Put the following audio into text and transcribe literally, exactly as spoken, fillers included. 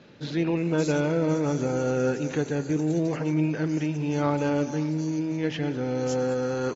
ينزل الملائكة بالروح من أمره على من يشاء